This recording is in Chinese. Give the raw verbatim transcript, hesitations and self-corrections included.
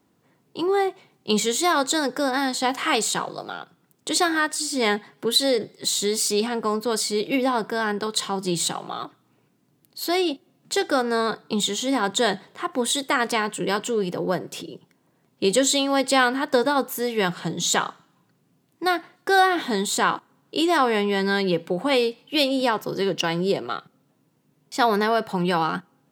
因为饮食失调症的个案实在太少了嘛，就像他之前不是实习和工作其实遇到的个案都超级少嘛，所以这个呢，饮食失调症它不是大家主要注意的问题，也就是因为这样，他得到资源很少，那个案很少，医疗人员呢也不会愿意要走这个专业嘛。像我那位朋友啊，